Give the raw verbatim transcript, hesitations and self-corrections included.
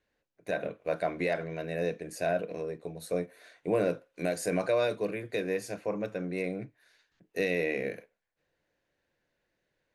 Claro, va a cambiar mi manera de pensar o de cómo soy. Y bueno, me- se me acaba de ocurrir que de esa forma también, eh,